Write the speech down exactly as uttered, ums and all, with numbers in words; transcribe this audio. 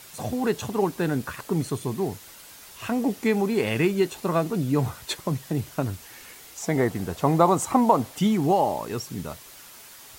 서울에 쳐들어올 때는 가끔 있었어도 한국 괴물이 엘에이에 쳐들어간 건 이 영화 처음이 아닌가 하는 생각이 듭니다. 정답은 삼 번 디워였습니다.